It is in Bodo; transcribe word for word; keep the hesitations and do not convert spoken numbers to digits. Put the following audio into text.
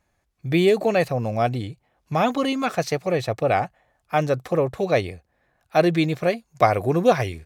बेयो गनायथाव नङा दि माबोरै माखासे फरायसाफोरा आनजादफोराव थगायो आरो बेनिफ्राय बारग'नोबो हायो!